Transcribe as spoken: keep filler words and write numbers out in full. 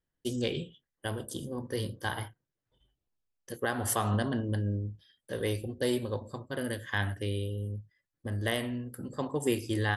suy nghĩ rồi mới chuyển qua công ty hiện tại. Thực ra một phần đó mình mình tại vì công ty mà cũng không có đơn đặt hàng thì mình lên cũng không có việc gì làm,